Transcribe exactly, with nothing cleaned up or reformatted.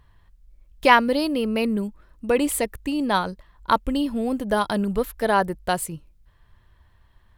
ਕੈਮਰੇ ਨੇ ਮੈਨੂੰ ਬੜੀ ਸਖਤੀ ਨਾਲ ਆਪਣੀ ਹੋਂਦ ਦਾ ਅਨੁਭਵ ਕਰਾ ਦਿੱਤਾ ਸੀ.